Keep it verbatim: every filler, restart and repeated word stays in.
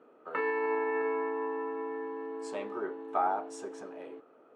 Same group, five, six, and eight.